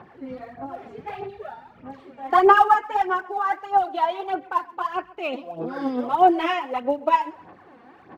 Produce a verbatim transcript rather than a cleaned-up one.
Tanawa te, makuha te, o, gayo nagpakpaak te. Mao na, laguban.